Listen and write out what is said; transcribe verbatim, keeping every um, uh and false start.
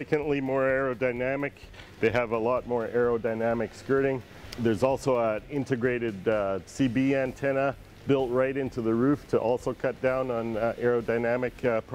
Significantly more aerodynamic. They have a lot more aerodynamic skirting. There's also an integrated uh, C B antenna built right into the roof to also cut down on uh, aerodynamic uh,